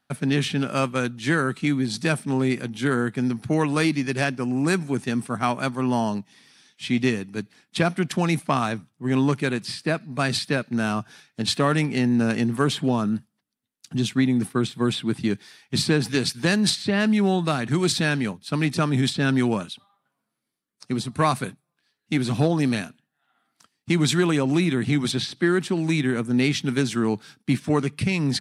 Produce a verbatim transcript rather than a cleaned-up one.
definition of a jerk. He was definitely a jerk, and the poor lady that had to live with him for however long she did. But chapter twenty-five, we're going to look at it step by step now, and starting in uh, in verse one, just reading the first verse with you. It says this: Then Samuel died. Who was Samuel? Somebody tell me who Samuel was. He was a prophet. He was a holy man. He was really a leader. He was a spiritual leader of the nation of Israel before the kings